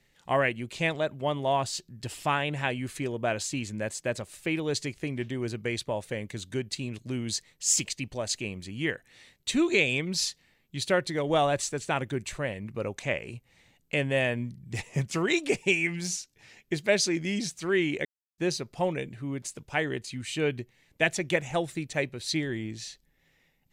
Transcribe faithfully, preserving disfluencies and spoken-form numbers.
all right, you can't let one loss define how you feel about a season. That's that's a fatalistic thing to do as a baseball fan because good teams lose sixty-plus games a year. Two games, you start to go, well, that's that's not a good trend, but okay. And then three games, especially these three, this opponent who it's the Pirates, you should, that's a get healthy type of series.